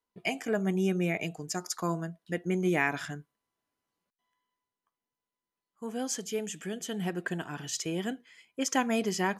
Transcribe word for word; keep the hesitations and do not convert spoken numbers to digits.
enkele manier meer in contact komen met minderjarigen. Hoewel ze James Brunson hebben kunnen arresteren, is daarmee de zaak